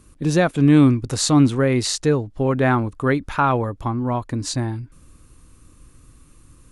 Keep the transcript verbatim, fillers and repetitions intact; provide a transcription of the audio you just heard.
It is afternoon, but the sun's rays still pour down with great power upon rock and sand.